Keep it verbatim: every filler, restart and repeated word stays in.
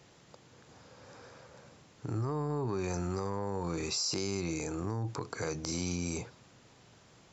новые новые серии ну погоди